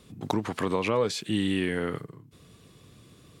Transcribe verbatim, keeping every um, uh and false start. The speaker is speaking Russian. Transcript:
группа продолжалась, и